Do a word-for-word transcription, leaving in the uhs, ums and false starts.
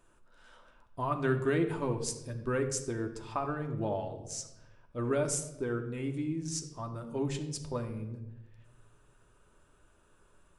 on their great host and breaks their tottering walls, arrests their navies on the ocean's plain,